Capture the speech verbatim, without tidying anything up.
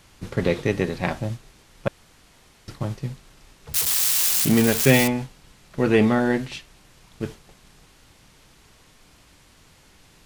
predicted? Did it happen? Like it's going to? You mean the thing where they merge with